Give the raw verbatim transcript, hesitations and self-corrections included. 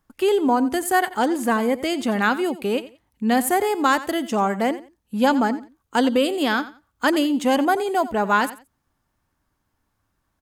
વકીલ મોન્તસર અલ ઝાયતે જણાવ્યું કે નસરે માત્ર જોર્ડન, યમન, અલ્બેનિયા અને જર્મનીનો પ્રવાસ